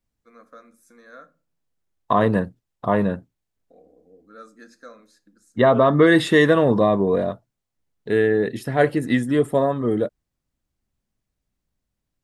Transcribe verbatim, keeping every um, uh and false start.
Kurtların Efendisi'ni ya. Aynen. Aynen. Oo, biraz geç kalmış gibisin. Ya ben böyle şeyden oldu abi o ya. Ee, işte herkes izliyor falan böyle.